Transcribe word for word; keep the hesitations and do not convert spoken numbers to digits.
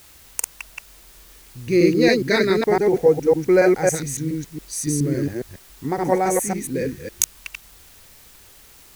Gee nye Ghana ƒe xɔdzo kple asidu si me makɔlasi le.